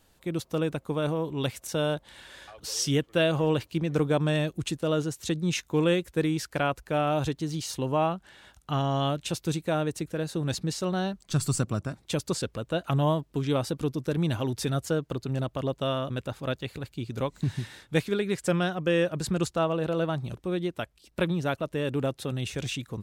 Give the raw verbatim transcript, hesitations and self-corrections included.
Dostali takového lehce sjetého lehkými drogami učitele ze střední školy, který zkrátka řetězí slova a často říká věci, které jsou nesmyslné. Často se plete? Často se plete, ano, používá se proto termín halucinace, proto mě napadla ta metafora těch lehkých drog. Ve chvíli, kdy chceme, aby, aby jsme dostávali relevantní odpovědi, tak první základ je dodat co nejširší kontext.